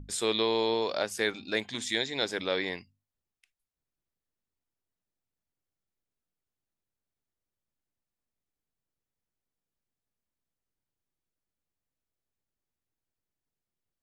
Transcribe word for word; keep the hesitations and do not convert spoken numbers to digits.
solo hacer la inclusión, sino hacerla bien.